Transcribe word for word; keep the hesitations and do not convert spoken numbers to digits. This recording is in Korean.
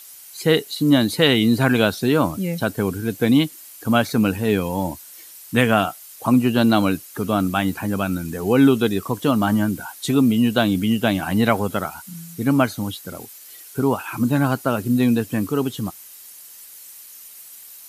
새, 신년 새해 인사를 갔어요. 예. 자택으로. 그랬더니 그 말씀을 해요. 내가 광주 전남을 그동안 많이 다녀봤는데 원로들이 걱정을 많이 한다. 지금 민주당이 민주당이 아니라고 하더라. 음. 이런 말씀 하시더라고. 그리고 아무 데나 갔다가 김대중 대통령 끌어붙이면